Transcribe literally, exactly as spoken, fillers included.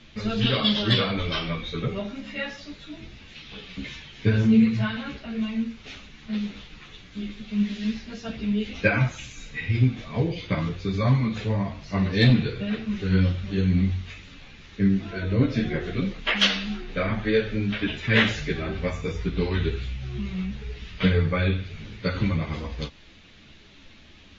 Wieder, wieder an einer anderen Stelle. Wochen fährst du zu? Was ähm, ihr getan habt an meinem Was habt ihr mir getan? Das hängt auch damit zusammen, und zwar am Ende, äh, im, im äh, neunzehnten Kapitel, da werden Details genannt, was das bedeutet. Mhm. Äh, weil, da kommen wir nachher noch dazu.